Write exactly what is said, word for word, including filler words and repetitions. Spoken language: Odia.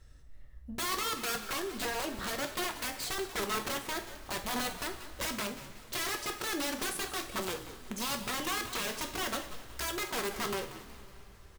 ଡୋରୀ ବେକନ ଜଣେ ଭାରତୀୟ ଆକ୍ସନ କୋରିଓଗ୍ରାଫର, ଅଭିନେତା ଏବଂ ଚଳଚ୍ଚିତ୍ର ନିର୍ଦ୍ଦେଶକ ଥିଲେ ଯିଏ ବଲିଉଡ ଚଳଚ୍ଚିତ୍ରରେ କାମ କରୁଥିଲେ।